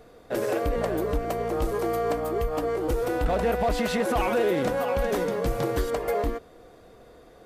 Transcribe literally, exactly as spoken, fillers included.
قادر باشيشي صاحبي